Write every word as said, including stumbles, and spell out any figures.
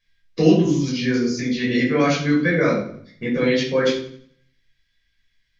todos os dias assim de nível, eu acho meio pegado. Então a gente pode